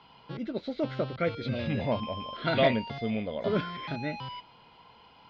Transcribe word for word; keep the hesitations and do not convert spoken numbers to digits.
いつもそそくさと帰ってしまうんで。まあまあまあ、ラーメンってそういうもんだから。そうかね。